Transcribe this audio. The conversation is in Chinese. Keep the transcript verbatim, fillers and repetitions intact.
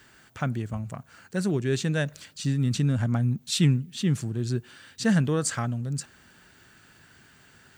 判别方法。但是我觉得现在其实年轻人还蛮幸幸福的，就是现在很多的茶农跟茶